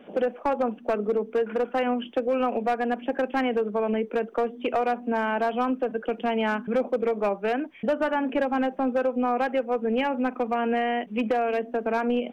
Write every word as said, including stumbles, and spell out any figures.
które wchodzą w skład grupy, zwracają szczególną uwagę na przekraczanie dozwolonej prędkości oraz na rażące wykroczenia w ruchu drogowym. Do zadań kierowane są zarówno radiowozy nieoznakowane z wideorejestratorami,